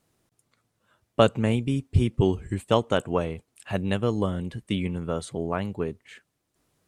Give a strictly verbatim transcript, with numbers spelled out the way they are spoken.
But maybe people who felt that way had never learned the universal language.